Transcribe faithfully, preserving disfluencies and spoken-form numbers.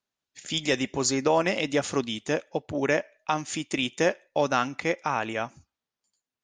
Figlia di Poseidone e di Afrodite, oppure Anfitrite od anche Alia.